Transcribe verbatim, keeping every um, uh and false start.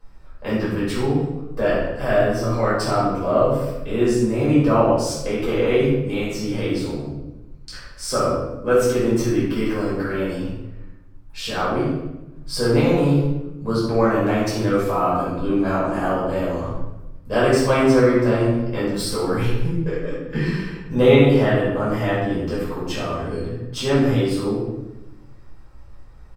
individual that has a hard time with love is Nanny Dawes, aka Nancy Hazel. So let's get into the giggling granny, shall we? So Nanny was born in nineteen oh five in Blue Mountain, Alabama. That explains everything. End of story. Nanny had an unhappy and difficult childhood. Jim Hazel